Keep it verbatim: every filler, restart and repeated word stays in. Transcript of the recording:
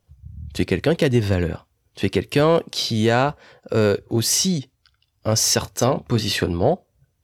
Tu es quelqu'un qui a des valeurs. Tu es quelqu'un qui a euh, aussi un certain positionnement